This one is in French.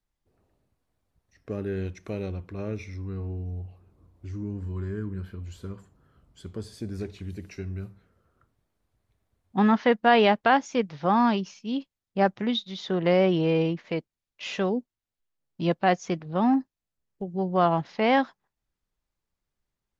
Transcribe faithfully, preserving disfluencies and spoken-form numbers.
Tu peux aller, tu peux aller à la plage, jouer au, jouer au volley ou bien faire du surf. Je sais pas si c'est des activités que tu aimes bien. On n'en fait pas, il n'y a pas assez de vent ici. Il y a plus du soleil et il fait chaud. Il n'y a pas assez de vent pour pouvoir en faire.